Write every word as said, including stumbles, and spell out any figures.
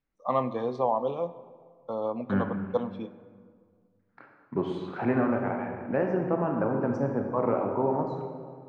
انا مجهزها وعاملها. آه، ممكن نبقى نتكلم امم فيها. بص، خليني اقول لك على حاجه. لازم طبعا لو انت مسافر بره او جوه مصر